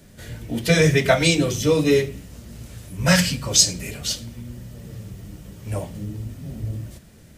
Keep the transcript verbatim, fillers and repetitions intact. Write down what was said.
Ustedes de caminos, yo de mágicos senderos. No.